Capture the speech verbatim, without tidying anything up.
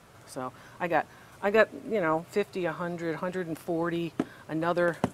So I got, I got, you know, fifty, a hundred, a hundred forty, another